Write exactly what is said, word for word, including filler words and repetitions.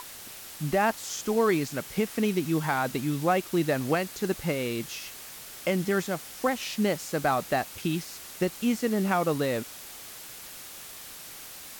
that story is an epiphany that you had that you likely then went to the page, and there's a freshness about that piece that isn't in How to Live.